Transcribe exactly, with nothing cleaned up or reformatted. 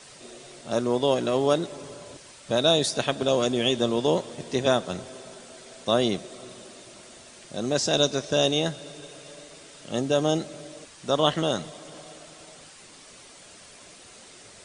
الوضوء الأول فلا يستحب له أن يعيد الوضوء اتفاقا. طيب، المسألة الثانية عند من؟ عبد الرحمن.